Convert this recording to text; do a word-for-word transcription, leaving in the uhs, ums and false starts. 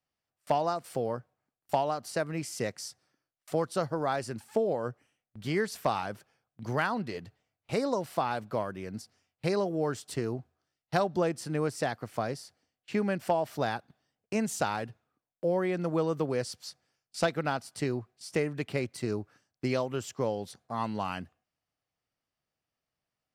Fallout four, Fallout seventy-six, Forza Horizon four, Gears five, Grounded, Halo five Guardians, Halo Wars two, Hellblade Senua's Sacrifice, Human Fall Flat, Inside, Ori and the Will of the Wisps, Psychonauts two, State of Decay two, The Elder Scrolls Online.